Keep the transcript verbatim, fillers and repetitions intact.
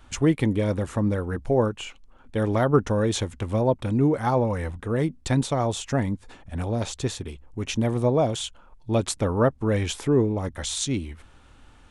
As we can gather from their reports, their laboratories have developed a new alloy of great tensile strength and elasticity, which nevertheless lets the rep rays through like a sieve.